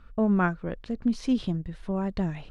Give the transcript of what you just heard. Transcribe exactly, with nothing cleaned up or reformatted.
Oh, Margaret, let me see him before I die.